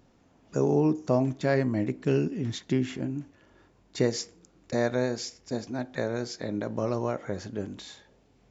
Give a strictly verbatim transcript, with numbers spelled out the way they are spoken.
The Old Thong Chai Medical Institution, Chess Terrace Chestnut Terrace and The Boulevard Residence